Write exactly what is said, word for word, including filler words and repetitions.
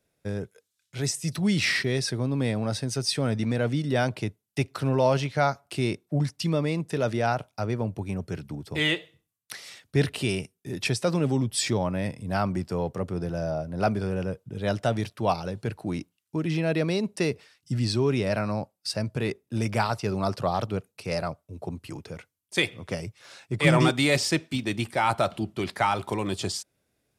eh, restituisce, secondo me, una sensazione di meraviglia anche tecnologica che ultimamente la V R aveva un pochino perduto. E perché c'è stata un'evoluzione in ambito proprio della, nell'ambito della realtà virtuale, per cui originariamente i visori erano sempre legati ad un altro hardware che era un computer. Sì, ok. E quindi era una D S P dedicata a tutto il calcolo necessario